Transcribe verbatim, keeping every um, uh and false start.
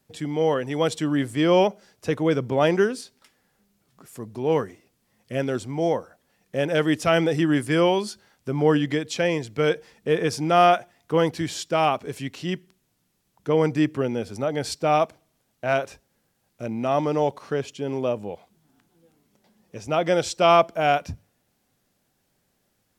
to more. And he wants to reveal, take away the blinders for glory. And there's more. And every time that he reveals, the more you get changed. But it's not going to stop if you keep going deeper in this. It's not going to stop at a nominal Christian level. It's not going to stop at